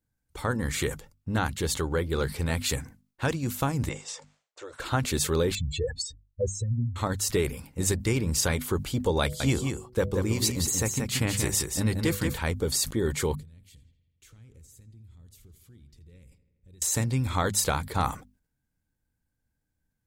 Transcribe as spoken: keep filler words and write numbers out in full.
Partnership, not just a regular connection. How do you find these? Through Conscious Relationships. Ascending Hearts Dating is a dating site for people like, like you, you that believes, that believes in second, second chances, chances and a and different a diff- type of spiritual connection. Try Ascending Hearts for free today at ascending hearts dot com.